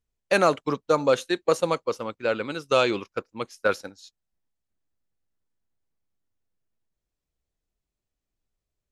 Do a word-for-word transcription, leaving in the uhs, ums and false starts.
En alt gruptan başlayıp basamak basamak ilerlemeniz daha iyi olur katılmak isterseniz.